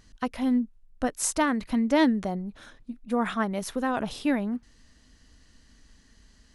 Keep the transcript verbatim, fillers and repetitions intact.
I can but stand condemned, then, your highness, without a hearing.